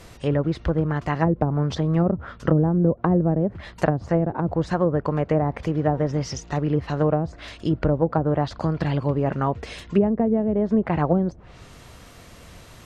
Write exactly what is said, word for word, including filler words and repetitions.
El obispo de Matagalpa, Monseñor Rolando Álvarez, tras ser acusado de cometer actividades desestabilizadoras y provocadoras contra el gobierno. Bianca Llaguer es nicaragüense.